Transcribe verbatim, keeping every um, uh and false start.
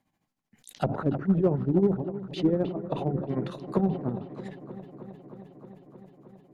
Après plusieurs jours, Pierre rencontre Quentin.